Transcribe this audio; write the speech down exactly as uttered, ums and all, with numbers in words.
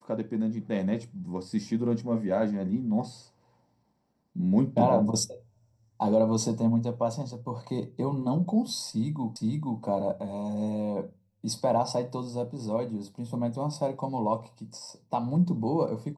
ficar dependendo de internet, vou assistir durante uma viagem ali, nossa, muito Cara, bom. você. Agora você tem muita paciência, porque eu não consigo, consigo, cara, é, esperar sair todos os episódios, principalmente uma série como Loki, que tá muito boa, eu fico